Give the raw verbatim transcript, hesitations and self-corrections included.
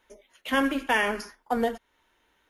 can be found on the